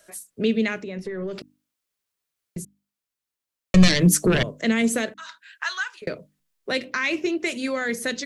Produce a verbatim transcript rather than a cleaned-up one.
maybe not the answer you're looking for in there in school. And I said, oh, I love you. Like, I think that you are such a